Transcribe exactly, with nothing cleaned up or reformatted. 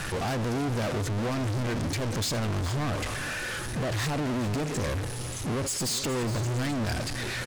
Well, I believe that with one hundred ten percent of my heart. But how did we get there? What's the story behind that?